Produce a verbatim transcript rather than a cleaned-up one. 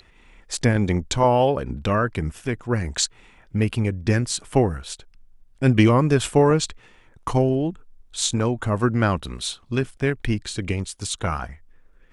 standing tall and dark in thick ranks, making a dense forest. And beyond this forest, cold, snow-covered mountains lift their peaks against the sky.